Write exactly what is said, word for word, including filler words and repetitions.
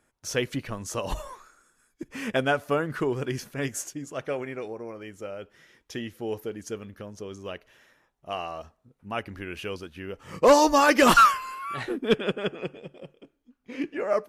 safety console. And that phone call that he's makes, he's like, oh, we need to order one of these uh, T four thirty-seven consoles. He's like, uh, my computer shows that you, oh my God, you're our